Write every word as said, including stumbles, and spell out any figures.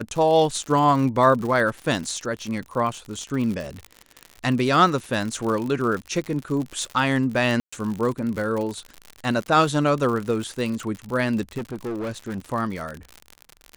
a tall, strong, barbed wire fence stretching across the stream bed, and beyond the fence were a litter of chicken coops, iron bands from broken barrels, and a thousand other of those things which brand the typical western farmyard.